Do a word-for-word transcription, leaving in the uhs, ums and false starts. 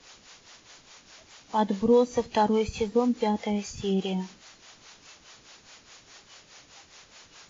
Отбросы второй сезон, пятая серия.